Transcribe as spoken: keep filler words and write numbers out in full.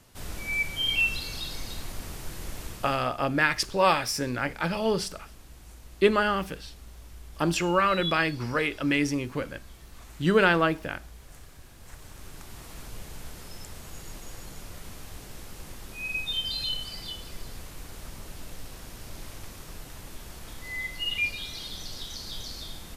uh, a Max Plus, and I, I got all this stuff in my office. I'm surrounded by great, amazing equipment. You and I like that.